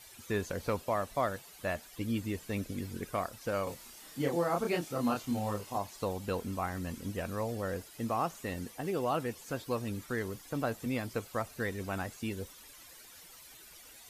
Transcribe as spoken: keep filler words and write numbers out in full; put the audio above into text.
are so far apart that the easiest thing to use is a car. So yeah, we're up against a much more hostile built environment in general, whereas in Boston, I think a lot of it's such low-hanging fruit. Sometimes to me, I'm so frustrated when I see this